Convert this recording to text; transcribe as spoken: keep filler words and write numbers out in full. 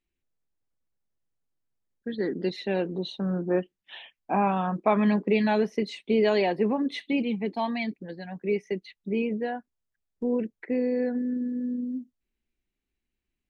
Pois é, deixa, deixa-me ver. Ah, pá, mas não queria nada ser despedida. Aliás, eu vou-me despedir eventualmente, mas eu não queria ser despedida porque, hum,